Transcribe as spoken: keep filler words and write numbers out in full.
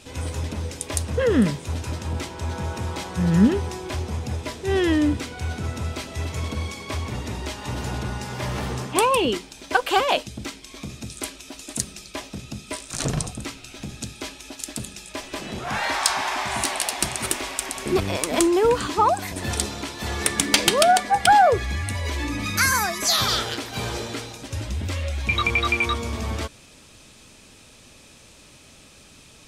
Hmm. Hmm. Hmm. Hey! Okay! N a new home? Woo-hoo-hoo! Oh, yeah!